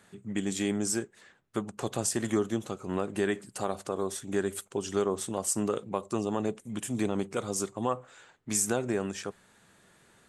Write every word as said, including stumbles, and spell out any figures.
bileceğimizi ve bu potansiyeli gördüğüm takımlar, gerek taraftar olsun gerek futbolcular olsun, aslında baktığın zaman hep bütün dinamikler hazır ama biz nerede yanlış yaptık?